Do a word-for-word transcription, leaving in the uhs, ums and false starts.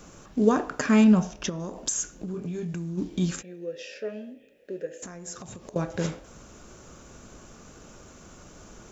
What kind of jobs would you do if you were shrunk to the size of a quarter?